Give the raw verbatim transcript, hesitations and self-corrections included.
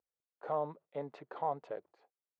come into contact